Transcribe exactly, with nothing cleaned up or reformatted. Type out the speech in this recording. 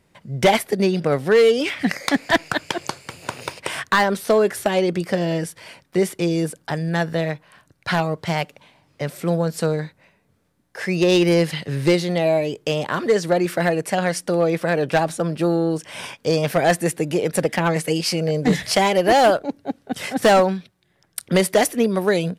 Destiny Marie. I am so excited because this is another Power Pack influencer, creative, visionary, and I'm just ready for her to tell her story, for her to drop some jewels, and for us just to get into the conversation and just chat it up. So, Miss Destiny Marie